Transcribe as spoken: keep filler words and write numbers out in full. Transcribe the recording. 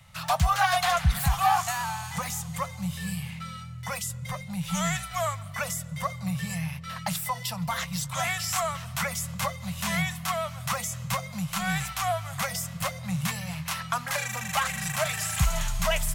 Apura ayam di furo. Grace brought me here. Grace brought me here. Grace brought me here. I function by His grace. Grace brought me here. Grace brought me here. Grace brought me here. I'm living by His grace. Grace.